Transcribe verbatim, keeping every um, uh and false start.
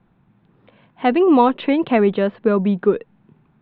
Having more train carriages will be good.